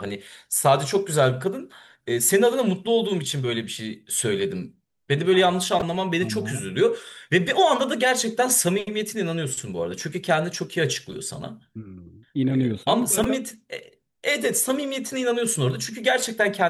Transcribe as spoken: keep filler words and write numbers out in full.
Hani Sade çok güzel bir kadın. E, senin adına mutlu olduğum için böyle bir şey söyledim. Beni böyle yanlış anlaman beni çok Tamam. üzülüyor. Ve bir, o anda da gerçekten samimiyetine inanıyorsun bu arada. Çünkü kendini çok iyi açıklıyor sana. Hmm. E, İnanıyorsun. ama Zaten samimiyet, e, evet, evet, samimiyetine inanıyorsun orada. Çünkü gerçekten